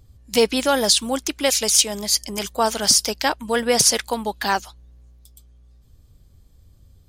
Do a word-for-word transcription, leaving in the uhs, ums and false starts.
Debido a las múltiples lesiones en el cuadro azteca vuelve a ser convocado.